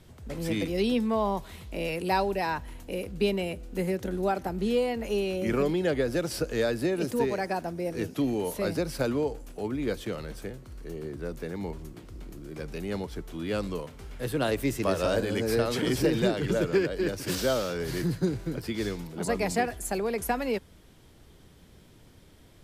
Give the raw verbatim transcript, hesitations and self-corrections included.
Venís sí. de periodismo, eh, Laura eh, viene desde otro lugar también. Eh, y Romina, que ayer... Eh, ayer estuvo este, por acá también. Estuvo. Sí. Ayer salvó obligaciones, ¿eh? Eh, ya tenemos... La teníamos estudiando. Es una difícil para esa, dar el examen. Esa es la, claro, la, la sellada de derecho. Así que le, le o sea que ayer salvó el examen y